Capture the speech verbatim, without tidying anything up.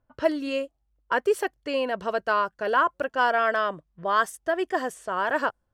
साफल्ये अतिसक्तेन भवता कलाप्रकाराणां वास्तविकः सारः